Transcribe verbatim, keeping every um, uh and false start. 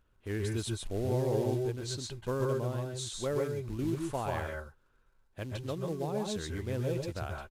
Here's this poor old innocent bird of mine swearing blue fire, and none the wiser you may lay to that.